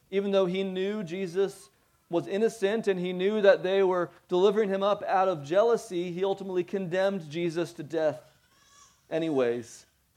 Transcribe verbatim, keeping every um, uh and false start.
even though he knew Jesus was innocent and he knew that they were delivering him up out of jealousy, he ultimately condemned Jesus to death anyways.